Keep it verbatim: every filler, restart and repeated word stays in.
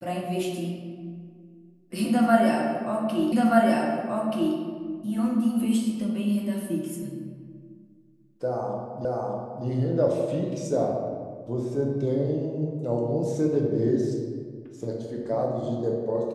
para investir. Renda variável, ok. Renda variável, ok. E onde investir também em renda fixa? Tá, tá. Em renda fixa, você tem alguns C D Bs, certificados de depósito